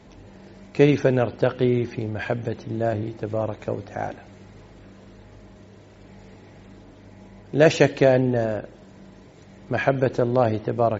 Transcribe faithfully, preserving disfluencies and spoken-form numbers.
كيف نرتقي في محبة الله تبارك وتعالى؟ لا شك أن محبة الله تبارك